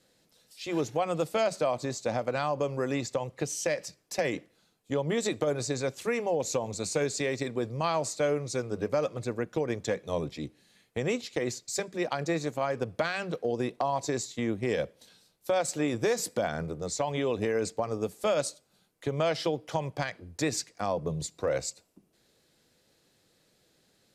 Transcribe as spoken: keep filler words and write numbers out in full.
She was one of the first artists to have an album released on cassette tape. Your music bonuses are three more songs associated with milestones in the development of recording technology. In each case, simply identify the band or the artist you hear. Firstly, this band, and the song you'll hear is one of the first commercial compact disc albums pressed.